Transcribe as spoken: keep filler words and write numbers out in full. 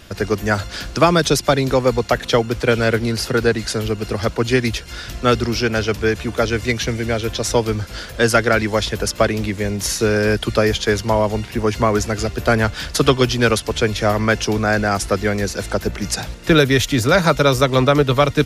tego dnia dwa mecze sparingowe, bo tak chciałby trener Nils Frederiksen, żeby trochę podzielić na drużynę, żeby piłkarze w większym wymiarze czasowym zagrali właśnie te sparingi, więc tutaj jeszcze jest mała wątpliwość, mały znak zapytania co do godziny rozpoczęcia meczu na Enea Stadionie z F K Teplice. Tyle wieści z Lecha, teraz zaglądamy do Warty